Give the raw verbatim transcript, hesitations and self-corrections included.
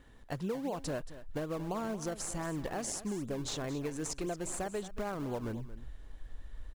At low water, there were miles of sand as smooth and shining as the skin of a savage brown woman.